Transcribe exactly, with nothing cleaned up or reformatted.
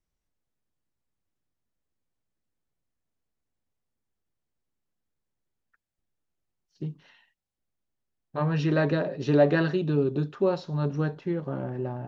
Si. Ah, moi, j'ai la, ga- j'ai la galerie de, de toit sur notre voiture, euh, la,